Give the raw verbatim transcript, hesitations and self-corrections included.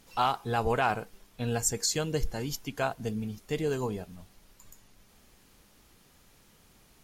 a laborar en la sección de Estadística del Ministerio de Gobierno.